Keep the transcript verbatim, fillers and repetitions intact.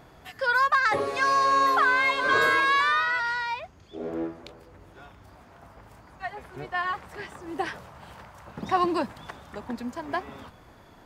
그럼 안녕. 바이바이. 수고하셨습니다. 수고하셨습니다. 가봉군, 너 공 좀 찬다?